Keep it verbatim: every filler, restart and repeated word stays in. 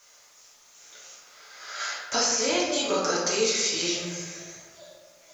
последний богатырь фильм